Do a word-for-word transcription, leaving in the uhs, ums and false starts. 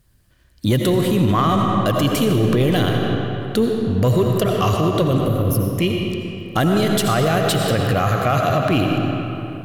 यतो हि माम् अतिथिरूपेण तु बहुत्र आहूतवन्तः सन्ति, अन्यछायाचित्रग्राहकाः अपि